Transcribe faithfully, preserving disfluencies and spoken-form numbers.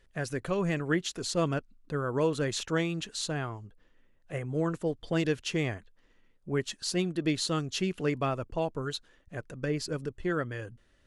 As the Kohen reached the summit, there arose a strange sound, a mournful, plaintive chant, which seemed to be sung chiefly by the paupers at the base of the pyramid.